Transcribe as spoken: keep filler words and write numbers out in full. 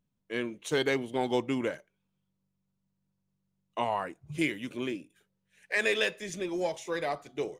and said they was gonna go do that. All right, here, you can leave. And they let this nigga walk straight out the door.